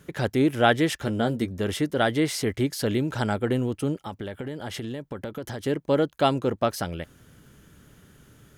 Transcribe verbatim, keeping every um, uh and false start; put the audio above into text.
ते खातीर राजेश खन्नान दिग्दर्शीत राजेश सेठीक सलीमखानाकडेन वचून आपल्याकडेन आशिल्लें पटकथाचेर परत काम करपाक सांगलें.